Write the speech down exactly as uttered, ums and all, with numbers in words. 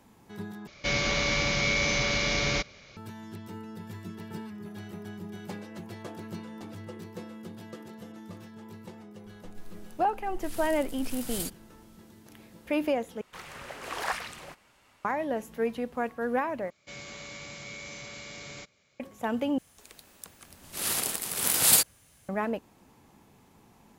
Welcome to Planet E T V. Previously, wireless three G portable router. Something ceramic.